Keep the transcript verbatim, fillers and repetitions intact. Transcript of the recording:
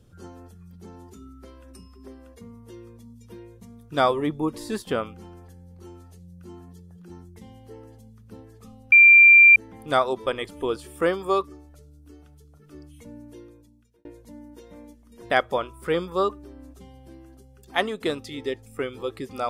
Now reboot system. Now open Xposed Framework. Tap on Framework and you can see that framework is now